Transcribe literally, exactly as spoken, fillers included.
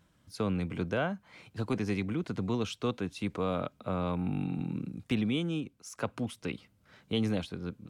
традиционные блюда, и какое-то из этих блюд это было что-то типа эм, пельменей с капустой. Я не знаю, что это